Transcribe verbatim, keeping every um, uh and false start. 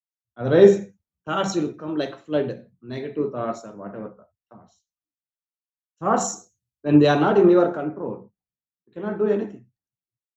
Otherwise, thoughts will come like flood, negative thoughts or whatever the thoughts. Thoughts, when they are not in your control, you cannot do anything.